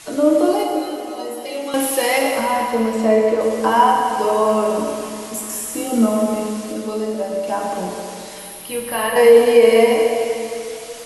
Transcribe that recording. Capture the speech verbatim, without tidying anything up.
Não tô lembrando, mas tem uma série. Ah, tem uma série que eu adoro. Esqueci o nome, não vou lembrar daqui a pouco. Que o cara, ele é